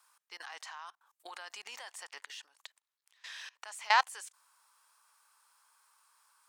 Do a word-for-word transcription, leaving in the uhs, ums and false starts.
den Altar oder die Liederzettel geschmückt. Das Herz ist